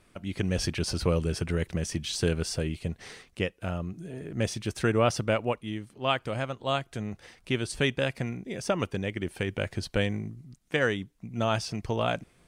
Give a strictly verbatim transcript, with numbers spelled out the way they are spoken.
You can message us as well. There's a direct message service, so you can get um, messages through to us about what you've liked or haven't liked and give us feedback. And you know, some of the negative feedback has been very nice and polite.